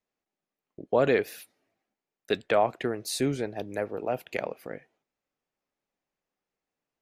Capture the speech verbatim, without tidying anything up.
What if the Doctor and Susan had never left Gallifrey?